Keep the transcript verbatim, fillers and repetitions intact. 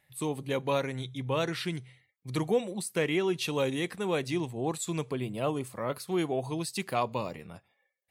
отцов для барыни и барышень, в другом устарелый человек наводил ворсу на полинялый фрак своего холостяка-барина.